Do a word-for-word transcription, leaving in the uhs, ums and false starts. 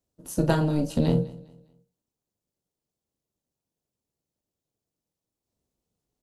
Estudar à noite, né?